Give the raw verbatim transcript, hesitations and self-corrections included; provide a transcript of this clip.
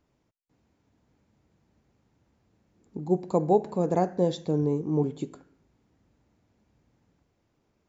губка боб квадратные штаны мультик